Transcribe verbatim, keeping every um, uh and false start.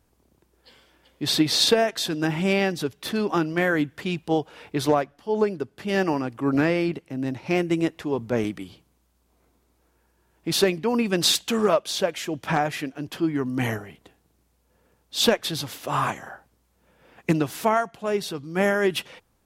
You see, sex in the hands of two unmarried people is like pulling the pin on a grenade and then handing it to a baby. He's saying, don't even stir up sexual passion until you're married. Sex is a fire. In the fireplace of marriage,